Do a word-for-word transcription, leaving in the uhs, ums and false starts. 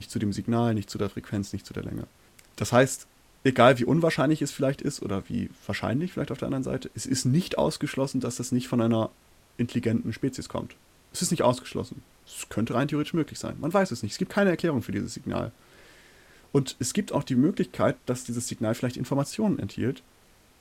Nicht zu dem Signal, nicht zu der Frequenz, nicht zu der Länge. Das heißt, egal wie unwahrscheinlich es vielleicht ist oder wie wahrscheinlich vielleicht auf der anderen Seite, es ist nicht ausgeschlossen, dass das nicht von einer intelligenten Spezies kommt. Es ist nicht ausgeschlossen. Es könnte rein theoretisch möglich sein. Man weiß es nicht. Es gibt keine Erklärung für dieses Signal. Und es gibt auch die Möglichkeit, dass dieses Signal vielleicht Informationen enthielt,